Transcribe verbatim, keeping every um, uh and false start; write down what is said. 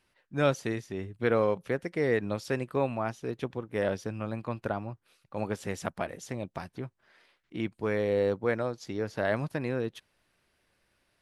No, sí, sí, pero fíjate que no sé ni cómo hace, de hecho, porque a veces no la encontramos, como que se desaparece en el patio. Y pues bueno, sí, o sea, hemos tenido de hecho